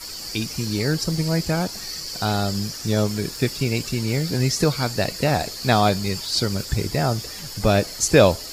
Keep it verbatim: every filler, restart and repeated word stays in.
eighteen years, something like that. Um, you know, fifteen, eighteen years, and they still have that debt. Now, I mean, it's certainly paid down, but still,